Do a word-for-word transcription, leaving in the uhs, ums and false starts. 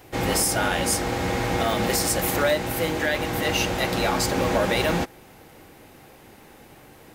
this size. Um, this is a thread fin dragonfish, Echiostoma barbatum.